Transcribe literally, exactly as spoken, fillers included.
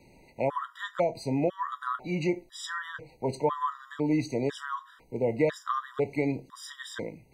And I want to pick up some more about Egypt, Syria, what's going on in the Middle East and Israel with our guest, Avi Lipkin.